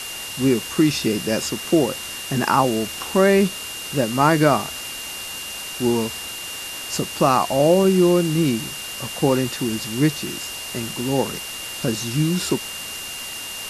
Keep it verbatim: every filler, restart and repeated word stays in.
We appreciate that support. And I will pray that my God will supply all your need according to his riches and glory, because you support